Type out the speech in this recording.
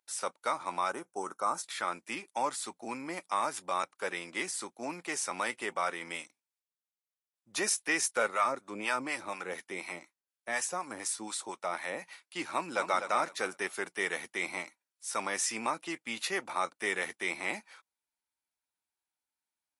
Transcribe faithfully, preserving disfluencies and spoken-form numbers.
सबका हमारे पॉडकास्ट शांति और सुकून में आज बात करेंगे सुकून के समय के बारे में। जिस तेज तर्रार दुनिया में हम रहते हैं, ऐसा महसूस होता है कि हम लगातार चलते फिरते रहते हैं, समय सीमा के पीछे भागते रहते हैं